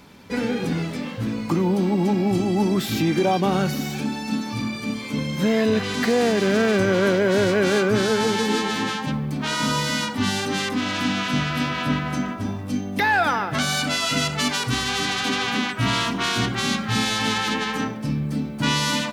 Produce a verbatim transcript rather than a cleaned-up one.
Crucigramas del querer. ¿Qué va?